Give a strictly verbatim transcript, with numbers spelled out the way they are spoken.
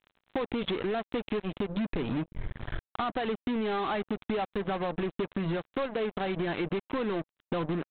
protéger la sécurité du pays. Un Palestinien a été tué après avoir blessé plusieurs soldats israéliens et des colons lors d'une